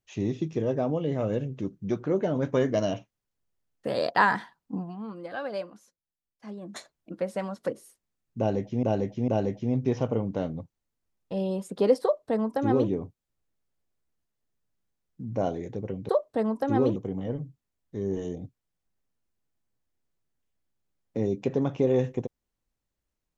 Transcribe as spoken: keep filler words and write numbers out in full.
Sí, si quieres hagámosle, a ver, yo, yo creo que no me puedes ganar. ¿Será? Mm, ya lo veremos. Está bien, empecemos pues. Dale, ¿quién, dale, quién, dale, ¿quién empieza preguntando? Eh, si quieres tú, pregúntame a ¿Tú o mí. yo? Dale, yo te pregunto. Tú, pregúntame a ¿Tú o yo mí. primero? Eh, eh, ¿qué temas quieres que te...